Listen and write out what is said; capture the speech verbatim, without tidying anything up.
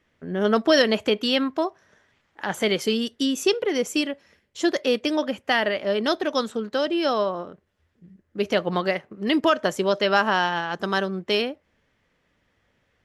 No, no puedo en este tiempo hacer eso. Y, y siempre decir, yo eh, tengo que estar en otro consultorio, viste, como que no importa si vos te vas a, a tomar un té.